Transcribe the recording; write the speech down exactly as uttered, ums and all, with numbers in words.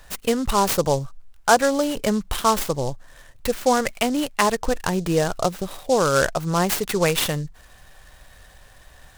Impossible, utterly impossible, to form any adequate idea of the horror of my situation.